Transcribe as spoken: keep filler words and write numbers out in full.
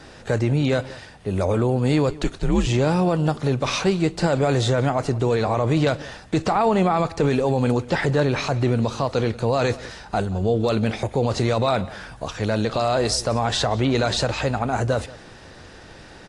الأكاديمية للعلوم والتكنولوجيا والنقل البحري التابع لجامعة الدول العربية بالتعاون مع مكتب الأمم المتحدة للحد من مخاطر الكوارث الممول من حكومة اليابان. وخلال اللقاء استمع الشعبي إلى شرح عن أهداف